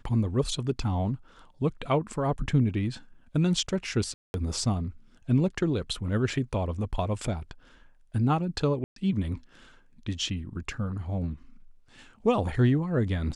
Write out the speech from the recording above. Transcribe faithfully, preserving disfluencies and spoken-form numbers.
upon the roofs of the town, looked out for opportunities, and then stretched herself in the sun, and licked her lips whenever she thought of the pot of fat, and not until it was evening did she return home. "Well, here you are again,"